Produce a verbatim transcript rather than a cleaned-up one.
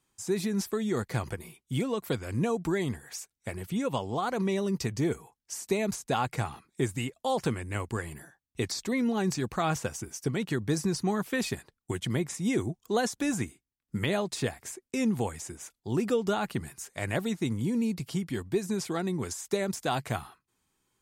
Decisions for your company. You look for the no-brainers. And if you have a lot of mailing to do, Stamps dot com is the ultimate no-brainer. It streamlines your processes to make your business more efficient, which makes you less busy. Mail checks, invoices, legal documents, and everything you need to keep your business running with Stamps dot com.